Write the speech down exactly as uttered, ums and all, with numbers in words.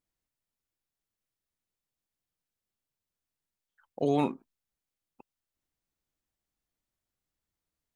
โอ้